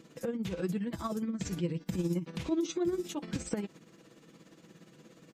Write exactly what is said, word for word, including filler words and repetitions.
önce ödülün alınması gerektiğini, konuşmanın çok kısa